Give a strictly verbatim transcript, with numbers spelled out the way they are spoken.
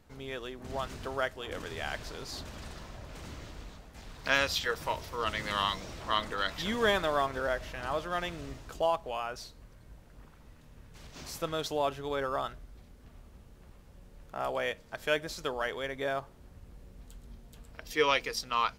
immediately run directly over the axis. That's your fault for running the wrong wrong direction. You ran the wrong direction. I was running clockwise. It's the most logical way to run. Uh, wait. I feel like this is the right way to go. I feel like it's not.